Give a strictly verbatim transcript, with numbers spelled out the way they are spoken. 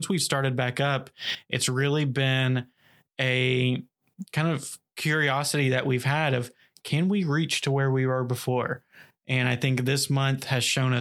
we started back up, it's really been a kind of curiosity that we've had of, can we reach to where we were before? And I think this month has shown us